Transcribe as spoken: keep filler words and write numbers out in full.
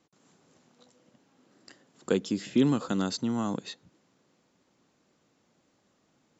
в каких фильмах она снималась